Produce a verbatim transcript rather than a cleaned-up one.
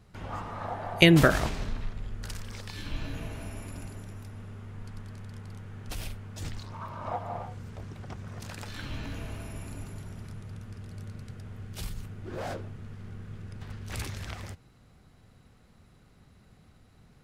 and burrow.